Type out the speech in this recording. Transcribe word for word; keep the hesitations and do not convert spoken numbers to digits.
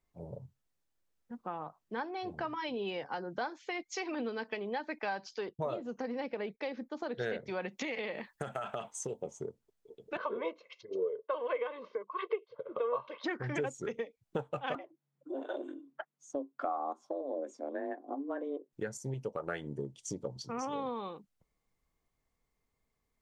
おなんか、何年か前に、あの、男性チームの中になぜか、ちょっと人数足りないから一回フットサル来てって言われて、そうなんですよ。だからめちゃくちゃ思いがあるんですよ。これできると思った記憶があって。はい、そっか、そうですよね。あんまり休みとかないんできついかもしれないですね。